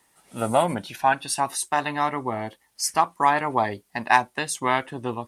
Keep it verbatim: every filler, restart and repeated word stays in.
The moment you find yourself spelling out a word, stop right away and add this word to the vocabulary.